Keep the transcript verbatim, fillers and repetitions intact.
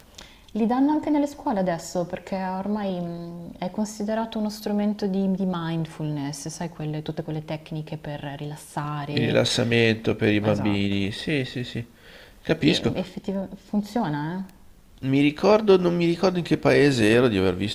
Li danno anche nelle scuole adesso perché ormai mh, è considerato uno strumento di, di mindfulness, sai, quelle, tutte quelle tecniche per rilassare. Il rilassamento per i Esatto. bambini, sì, sì, sì, E capisco. effettivamente funziona, eh? Mi ricordo, non mi ricordo in che paese ero di aver visto